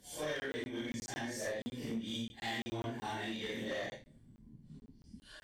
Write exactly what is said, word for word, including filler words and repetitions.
Flair in movie signs that you can beat anyone on any given day.